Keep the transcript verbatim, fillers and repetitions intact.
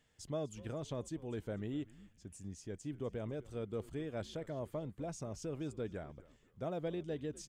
Du grand chantier pour les familles. Cette initiative doit permettre d'offrir à chaque enfant une place en service de garde. Dans la vallée de la Gatineau,